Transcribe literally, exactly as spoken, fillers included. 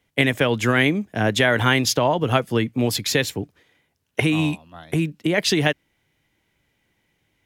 N F L dream, uh, Jared Haynes style, but hopefully more successful. He, oh, he, he actually had...